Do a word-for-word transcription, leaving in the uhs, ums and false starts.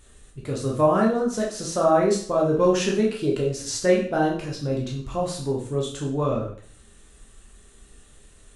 because the violence exercised by the Bolsheviki against the state bank has made it impossible for us to work.